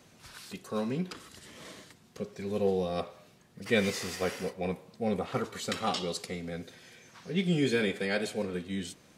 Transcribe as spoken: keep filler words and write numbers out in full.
dechroming. Put the little, uh, again, this is like what one of, one of the one hundred percent Hot Wheels came in. You can use anything. I just wanted to use